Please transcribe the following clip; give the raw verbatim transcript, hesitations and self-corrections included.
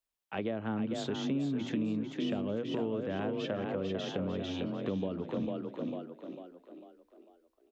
اگر هم دوست داشتین میتونین شقایق رو در شبکه‌های اجتماعی دنبال بکنین.